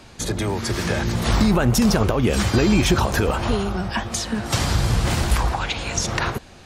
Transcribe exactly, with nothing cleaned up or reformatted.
亿万金奖导演雷利·史考特。